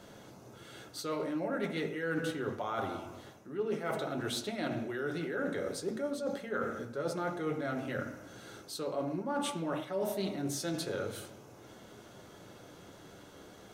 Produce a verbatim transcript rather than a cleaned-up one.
So in order to get air into your body, you really have to understand where the air goes. It goes up here. It does not go down here. So a much more healthy incentive